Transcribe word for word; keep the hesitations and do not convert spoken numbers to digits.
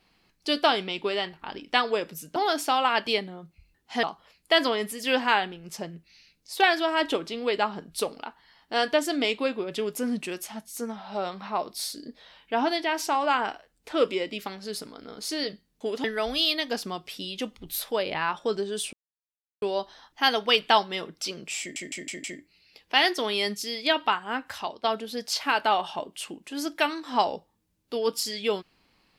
就到底玫瑰在哪里，但我也不知道。通了烧腊店呢很好，但总而言之就是它的名称。虽然说它酒精味道很重啦，呃、但是玫瑰果汁我真的觉得它真的很好吃。然后那家烧腊特别的地方是什么呢？是普通很容易那个什么皮就不脆啊，或者是说它的味道没有进去去去去反正总而言之要把它烤到就是恰到好处，就是刚好多汁又